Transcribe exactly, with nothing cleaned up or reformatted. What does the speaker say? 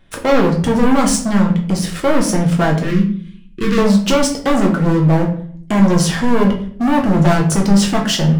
Oh, to the last note is false and flattery. It is just as agreeable, and is heard not without satisfaction.